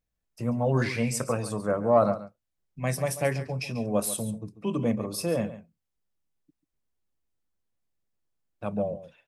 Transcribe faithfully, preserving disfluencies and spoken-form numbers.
Tenho uma urgência para resolver agora, mas mais tarde eu continuo o assunto. Tudo bem para você? Tá bom.